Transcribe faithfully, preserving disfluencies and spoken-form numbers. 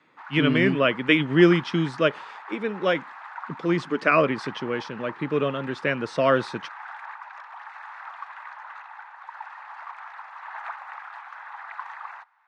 You know mm-hmm. what I mean? Like, they really choose, like, even, like, the police brutality situation. Like, people don't understand the SARS situation.